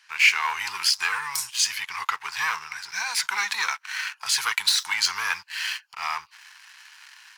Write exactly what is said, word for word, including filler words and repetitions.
a show. He lives there. I'll see if you can hook up with him. And I said, yeah, that's a good idea. I'll see if I can squeeze him in. Um,